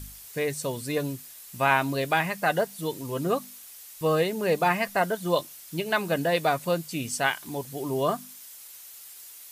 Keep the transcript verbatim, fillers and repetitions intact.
phê sầu riêng và mười ba héc ta đất ruộng lúa nước. Với mười ba héc ta đất ruộng, những năm gần đây bà Phơn chỉ xạ một vụ lúa.